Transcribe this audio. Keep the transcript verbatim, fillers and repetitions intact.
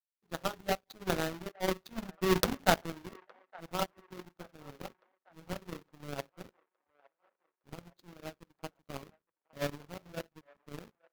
जहाँ भी आप चिन्ह लगाएंगे और चिन्ह को भी काटेंगे, वहाँ पे कोई दिक्कत नहीं होगा। यहाँ देखिए मैं आपको यहाँ भी चिन्ह लगा के दिखा चुका हूँ और यहाँ भी आप देख सकते हैं